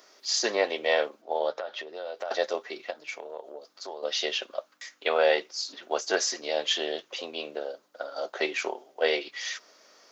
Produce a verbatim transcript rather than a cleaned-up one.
四年里面，我倒觉得大家都可以看得出我做了些什么，因为我这四年是拼命的，呃，可以说为